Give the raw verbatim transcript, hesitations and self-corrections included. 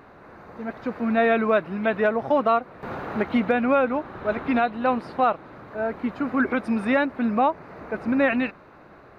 كما كتشوفوا هنايا الواد الماء ديالو خضر ما كيبان والو، ولكن هذا اللون الصفار كيتشوفوا الحوت مزيان في الماء. كنتمنى يعني